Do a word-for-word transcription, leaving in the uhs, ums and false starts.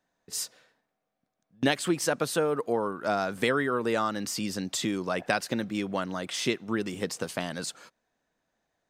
it's next week's episode or uh, very early on in season two, like that's going to be when like shit really hits the fan. Is